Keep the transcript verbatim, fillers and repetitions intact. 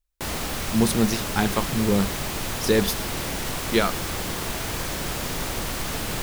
muss man sich einfach nur selbst, ja,